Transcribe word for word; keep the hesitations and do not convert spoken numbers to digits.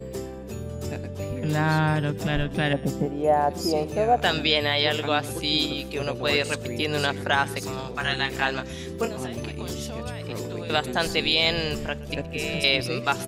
Claro, claro, claro, que sería, sí, en yoga también hay algo así, que uno puede ir repitiendo una frase como para la calma. Bueno, sabes que con yoga estuve bastante bien, practiqué bastante.